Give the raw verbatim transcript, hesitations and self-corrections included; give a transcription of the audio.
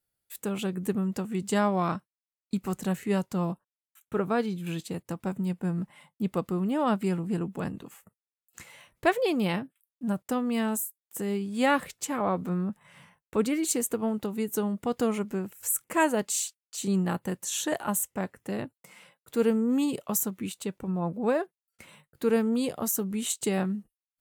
w to, że gdybym to wiedziała i potrafiła to wprowadzić w życie, to pewnie bym nie popełniała wielu, wielu błędów. Pewnie nie, natomiast ja chciałabym podzielić się z Tobą tą wiedzą po to, żeby wskazać Ci na te trzy aspekty, które mi osobiście pomogły, które mi osobiście